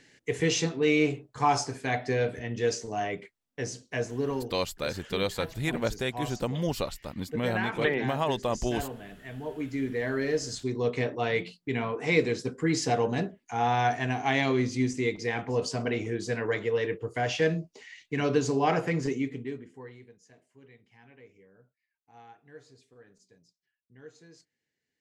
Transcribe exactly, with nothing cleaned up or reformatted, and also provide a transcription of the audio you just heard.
efficiently, cost effective, and just like as as little tosta ja sitten oli jossain, että hirveästi ei kysytä musasta, niin me ihan niin me halutaan puus. And what we do there is is we look at like, you know, hey, there's the pre-settlement, uh, and I always use the example of somebody who's in a regulated profession. You know, there's a lot of things that you can do before you even set foot in Canada here. Uh, nurses, for instance, nurses